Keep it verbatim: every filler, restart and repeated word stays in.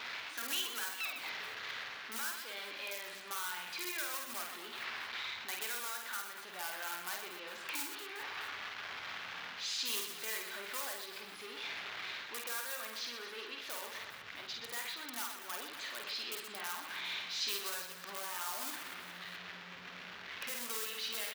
So meet Muffin. Muffin is my two-year-old Morkie, and I get a lot of comments about her on my videos. Can you hear her? She's very playful, as you can see. We got her when she was eight weeks old, and she was actually not white like she is now. She was brown. Couldn't believe she had